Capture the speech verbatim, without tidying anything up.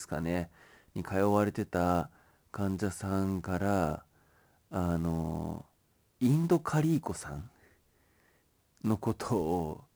すかねに通われてた患者さんからあのインドカリーコさんのことを